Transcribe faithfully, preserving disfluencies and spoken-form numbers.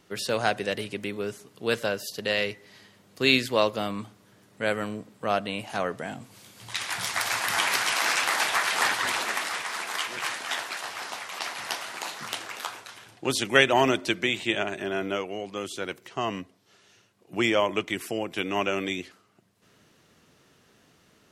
We're so happy that he could be with, with us today. Please welcome Reverend Rodney Howard-Browne. Well, it's a great honor to be here, and I know all those that have come, we are looking forward to not only